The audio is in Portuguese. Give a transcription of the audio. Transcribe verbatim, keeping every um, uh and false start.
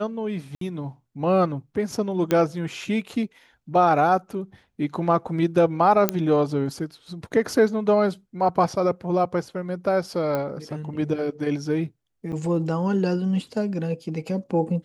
e vindo. Mano, pensa num lugarzinho chique, barato e com uma comida maravilhosa. Vocês- por que que vocês não dão mais uma passada por lá para experimentar essa, essa Grande. comida deles aí? Eu vou dar uma olhada no Instagram aqui daqui a pouco.